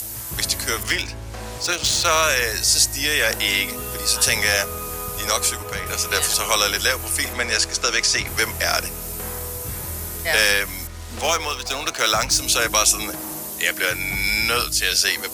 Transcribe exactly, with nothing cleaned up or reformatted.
Hvis de kører vildt, så, så, øh, så stiger jeg ikke. Fordi så tænker jeg, de er nok psykopater, så derfor så holder jeg lidt lav profil, men jeg skal stadigvæk se, hvem er det. Ja. Øhm, hvorimod, hvis der er nogen, der kører langsomt, så er jeg bare sådan, jeg bliver nødt til at se, hvad